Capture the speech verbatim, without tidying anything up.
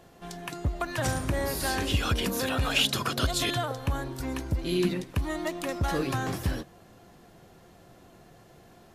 釣り上げ面が人形いると言った。